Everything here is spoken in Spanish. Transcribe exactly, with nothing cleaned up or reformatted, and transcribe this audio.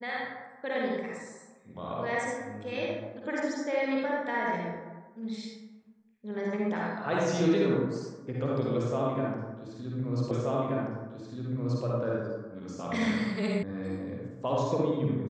Crónicas. Voy a Wow. hacer que, por eso usted ve mi pantalla. Ush, es una desventaja. Ay, sí, oye, no, pues, qué tonto, no lo estaba mirando. Yo es que yo tengo dos pantallas. Yo es que yo tengo dos pantallas. No lo estaba mirando. Eh, Fausto Miño.